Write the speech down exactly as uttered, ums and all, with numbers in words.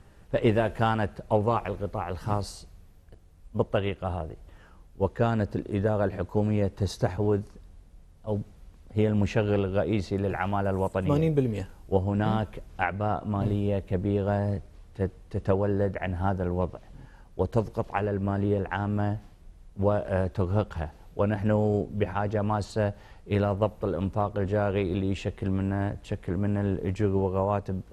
فإذا كانت أوضاع القطاع الخاص بالطريقة هذه وكانت الإدارة الحكومية تستحوذ أو هي المشغل الرئيسي للعمالة الوطنية ثمانين بالمئة وهناك أعباء مالية كبيرة تتولد عن هذا الوضع وتضغط على المالية العامة وترهقها، ونحن بحاجة ماسة إلى ضبط الإنفاق الجاري اللي يشكل منه تشكل منه الأجور والرواتب